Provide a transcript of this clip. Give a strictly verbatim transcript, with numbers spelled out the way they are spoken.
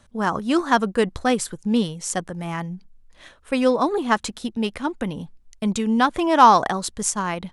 "Well, you'll have a good place with me," said the man, "for you'll only have to keep me company, and do nothing at all else beside."